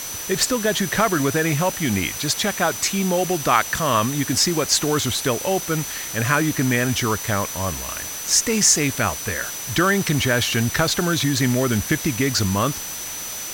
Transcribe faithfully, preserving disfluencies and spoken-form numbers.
They've still got you covered with any help you need. Just check out T Mobile dot com. You can see what stores are still open and how you can manage your account online. Stay safe out there. During congestion, customers using more than fifty gigs a month